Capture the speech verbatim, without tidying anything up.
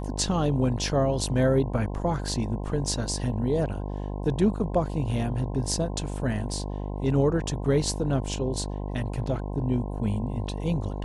the time when Charles married by proxy the Princess Henrietta, the Duke of Buckingham had been sent to France in order to grace the nuptials and conduct the new queen into England.